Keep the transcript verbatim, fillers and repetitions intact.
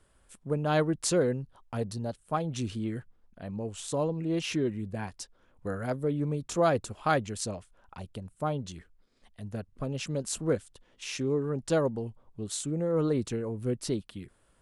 When I return, I do not find you here, I most solemnly assure you that, wherever you may try to hide yourself, I can find you, and that punishment swift, sure, and terrible will sooner or later overtake you.